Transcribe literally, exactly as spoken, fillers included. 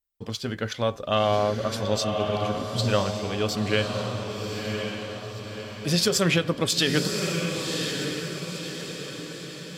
prostě vykašlat a, a slazal jsem to, protože to prostě dál nechtěl. Věděl jsem, že... Zjistil jsem, že to prostě, že to...